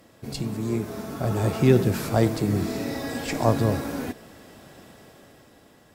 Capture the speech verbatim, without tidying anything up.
T V, and I hear the fighting each other.